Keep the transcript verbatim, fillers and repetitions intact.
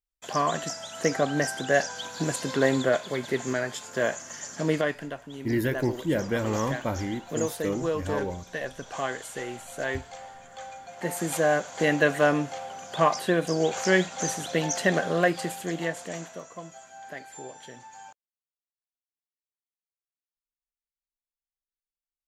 part. I just think I've missed a bit, missed a bloom, but we did manage to do it. And we've opened up a new Il les a confiés à Berlin, Paris, we'll also we'll do a bit of the Pirate Seas. So this is uh, the end of um, part two of the walkthrough. This has been Tim at latest three D S games dot com. Thanks for watching.